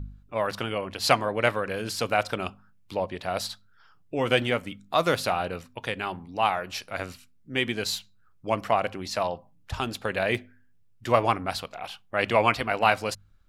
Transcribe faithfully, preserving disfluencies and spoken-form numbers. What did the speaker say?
or it's going to go into summer, whatever it is. So that's going to blow up your test. Or then you have the other side of, okay, now I'm large. I have maybe this one product and we sell tons per day. Do I want to mess with that, right? Do I want to take my live list